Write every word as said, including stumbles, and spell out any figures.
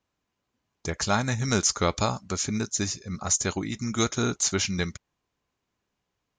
Der kleine Himmelskörper befindet sich im Asteroidengürtel zwischen dem